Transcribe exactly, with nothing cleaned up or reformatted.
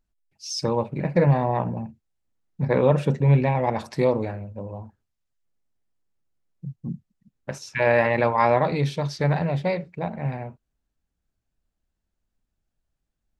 بس هو في الآخر ما ما, ما تقدرش تلوم اللاعب على اختياره يعني هو. بس آه، يعني لو على رأيي الشخصي أنا أنا شايف لا.